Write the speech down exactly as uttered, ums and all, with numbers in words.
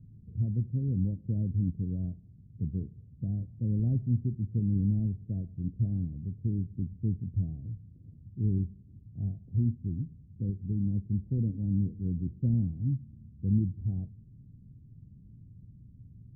publicly and what drove him to write the book, that the relationship between the United States and China, the two big superpowers, is, uh, he thinks, the, the most important one that will define the mid-part